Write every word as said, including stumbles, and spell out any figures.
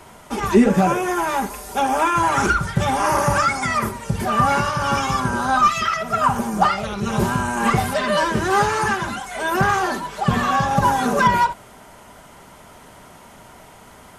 Here, got it.